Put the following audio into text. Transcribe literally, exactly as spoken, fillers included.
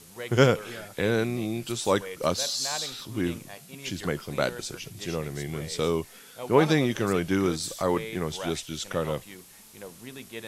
regular. And just like us, we she's made some bad decisions. You know what I mean? And so the only thing you can really do is I would, you know, suggest just kind of